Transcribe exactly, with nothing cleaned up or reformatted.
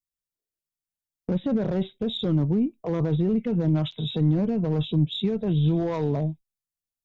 Les seves restes són avui a la Basílica de Nostra Senyora de l'Assumpció de Zwolle.